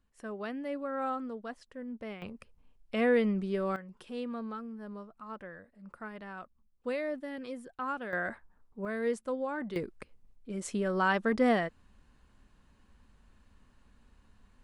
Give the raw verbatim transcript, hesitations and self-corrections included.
So when they were on the western bank, Arinbjorn came among them of Otter and cried out, "Where then is Otter? Where is the War Duke? Is he alive or dead?"